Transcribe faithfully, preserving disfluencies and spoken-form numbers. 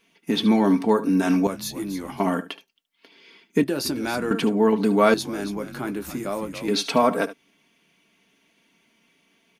is more important than what's in your heart. It doesn't matter to worldly wise men what kind of theology is taught at